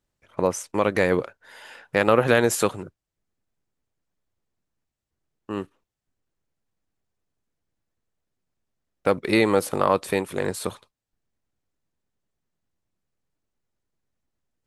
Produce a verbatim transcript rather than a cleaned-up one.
خلاص المرة الجاية بقى. يعني اروح العين السخنة. مم. طب ايه مثلا اقعد فين في العين السخنة؟